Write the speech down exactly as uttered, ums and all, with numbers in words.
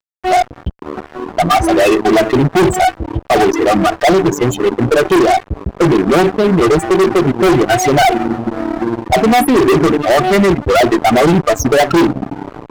La masa de aire polar que lo impulsa favorecerá un marcado descenso de temperatura en el norte y noreste del territorio nacional, además del viento de norte en el litoral de Tamaulipas y Veracruz,